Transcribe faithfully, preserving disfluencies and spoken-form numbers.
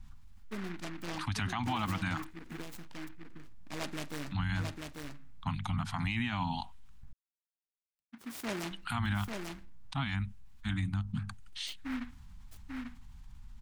¿Fuiste al campo o a la platea? A la platea. Muy bien. La platea. ¿Con, ¿Con la familia o...? Estoy sola. Ah, mira. Sola. Está bien. Qué lindo. Mm. Mm.